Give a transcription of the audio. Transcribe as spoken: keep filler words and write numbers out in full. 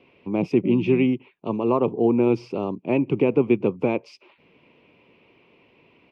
massive injury, um, a lot of owners, um, and together with the vets,